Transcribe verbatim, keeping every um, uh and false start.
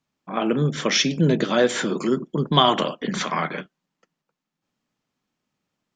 Vor allem verschiedene Greifvögel und Marder in Frage.